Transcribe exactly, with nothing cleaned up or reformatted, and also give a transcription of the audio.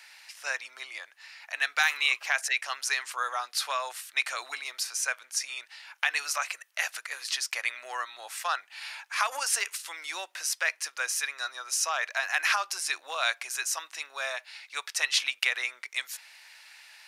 thirty million. And then bang, Niakate comes in for around twelve, Nico Williams for seventeen, and it was like an epic. It was just getting more and more fun. How was it from your perspective though, sitting on the other side, and, and how does it work? Is it something where you're potentially getting inf